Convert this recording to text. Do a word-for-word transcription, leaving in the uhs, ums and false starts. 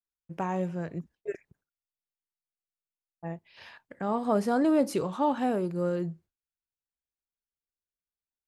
八月份，哎，然后好像六月九号还有一个